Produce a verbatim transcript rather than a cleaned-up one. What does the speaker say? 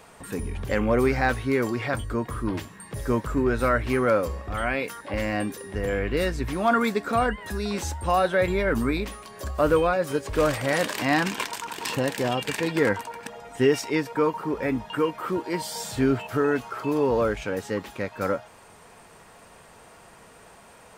figures. And what do we have here? We have Goku. Goku is our hero, alright? And there it is. If you want to read the card, please pause right here and read. Otherwise, let's go ahead and check out the figure. This is Goku, and Goku is super cool, or should I say Kekaro.